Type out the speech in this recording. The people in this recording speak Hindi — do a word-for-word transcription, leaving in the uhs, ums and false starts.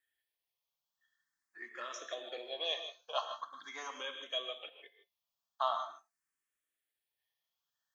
कहाँ से काउंट करूंगा मैं? अफ्रीका का मैप निकालना पड़ेगा। हाँ